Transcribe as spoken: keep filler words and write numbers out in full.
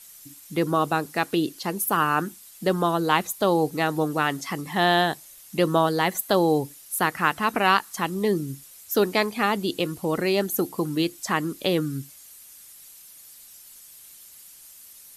เดอะมอลล์บางกะปิชั้นสามเดอะมอลล์ไลฟ์สโตร์งามวงวานชั้นห้าเดอะมอลล์ไลฟ์สโตร์สาขาท่าพระชั้นหนึ่งศูนย์การค้าดีเอ็มโพเรียมสุขุมวิทชั้น เอ็ม